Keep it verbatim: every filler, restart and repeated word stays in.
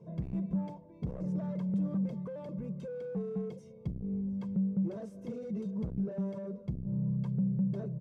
People just like to be complicated. You're still the good Lord.